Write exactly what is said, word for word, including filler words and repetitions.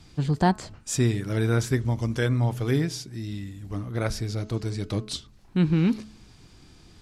resultats? Sí, la veritat estic molt content, molt feliç i bueno, gràcies a totes i a tots. Uh-huh.